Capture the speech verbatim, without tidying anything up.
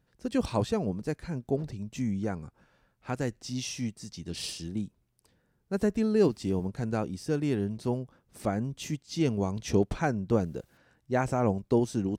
这就好像我们在看宫廷剧一样啊，他在积蓄自己的实力。那在第六节，我们看到以色列人中凡去见王求判断的，押沙龙都是如